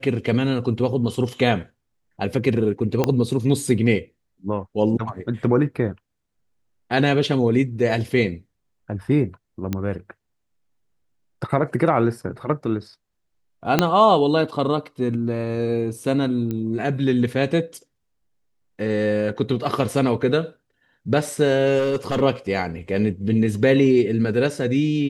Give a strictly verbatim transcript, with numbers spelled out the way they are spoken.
فاكر كمان انا كنت باخد مصروف كام؟ انا فاكر كنت باخد مصروف نص جنيه. الله. انت والله. انت مواليد كام؟ انا يا باشا مواليد ألفين. ألفين. اللهم بارك. اتخرجت كده على لسه اتخرجت ولا لسه؟ انا اه والله اتخرجت ال- السنه اللي قبل اللي فاتت. آه كنت متاخر سنه وكده. بس آه اتخرجت، يعني كانت بالنسبه لي المدرسه دي